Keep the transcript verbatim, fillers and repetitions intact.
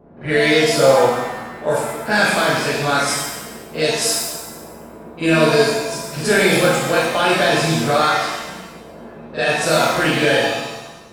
period, so, or kind of five to six months, it's, you know, the, considering as much wet body fat as he dropped, that's uh, pretty good.